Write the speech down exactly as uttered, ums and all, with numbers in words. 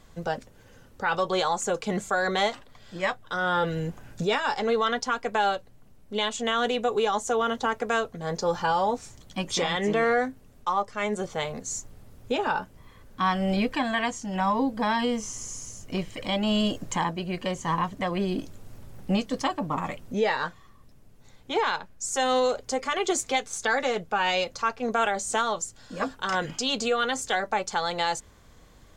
but probably also confirm it. Yep. Um, yeah, and we want to talk about nationality, but we also want to talk about mental health, exactly. gender, all kinds of things. Yeah. And you can let us know, guys, if any topic you guys have that we need to talk about it. Yeah. Yeah. So to kind of just get started by talking about ourselves, yep. um, Dee, do you want to start by telling us